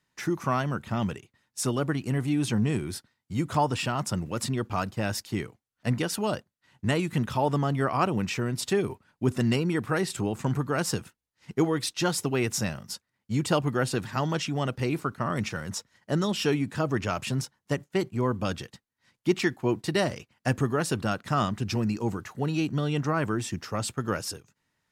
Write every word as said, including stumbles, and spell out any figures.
True crime or comedy, celebrity interviews or news, you call the shots on what's in your podcast queue. And guess what? Now you can call them on your auto insurance too with the Name Your Price tool from Progressive. It works just the way it sounds. You tell Progressive how much you want to pay for car insurance, and they'll show you coverage options that fit your budget. Get your quote today at Progressive dot com to join the over twenty-eight million drivers who trust Progressive.